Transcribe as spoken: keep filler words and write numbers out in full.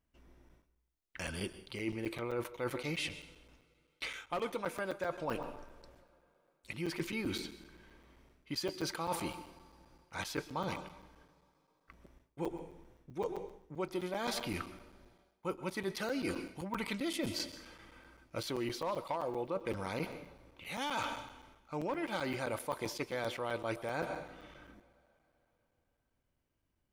And it gave me the kind of clarification. I looked at my friend at that point, and he was confused. He sipped his coffee. I sipped mine. What, what, what did it ask you? What, what did it tell you? What were the conditions? I said, well, you saw the car I rolled up in, right? Yeah. I wondered how you had a fucking sick-ass ride like that.